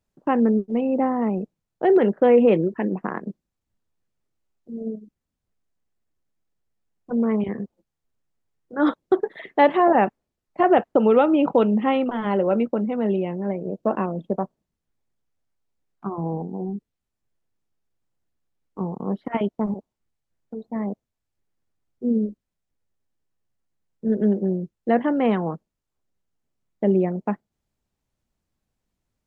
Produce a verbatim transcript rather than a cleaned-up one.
ฟันมันไม่ได้เอ้ยเหมือนเคยเห็นผ่านๆอืมทำไมอ่ะเนาะแล้วถ้าแบบถ้าแบบสมมุติว่ามีคนให้มาหรือว่ามีคนให้มาเลี้ยงอะไรอย่างเงี้ยก็เอาใช่ปะอ๋ออ๋อใช่ใช่ใช่ใช่อืมอืมอืมอืมแล้วถ้าแมวอ่ะจะเลี้ยงปะ